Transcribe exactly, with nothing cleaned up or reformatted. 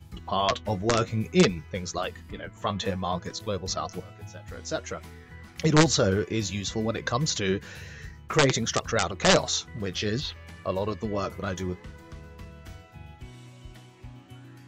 part of working in things like, you know, frontier markets, global south work, et cetera, et cetera. It also is useful when it comes to creating structure out of chaos, which is a lot of the work that I do with